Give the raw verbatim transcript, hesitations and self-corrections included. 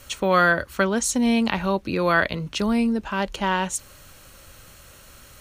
for for listening. I hope you are enjoying the podcast.